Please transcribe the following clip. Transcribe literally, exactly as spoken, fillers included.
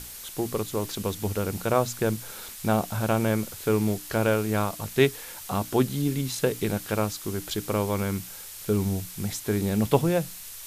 spolupracoval třeba s Bohdarem Karáskem na hraném filmu Karel, já a ty a podílí se i na Karáskově připravovaném filmu Mistryně. No toho je